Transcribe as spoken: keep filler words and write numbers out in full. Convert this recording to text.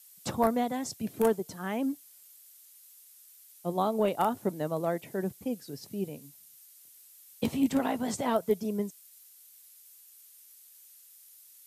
torment us before the time? A long way off from them, a large herd of pigs was feeding. If you drive us out, the demons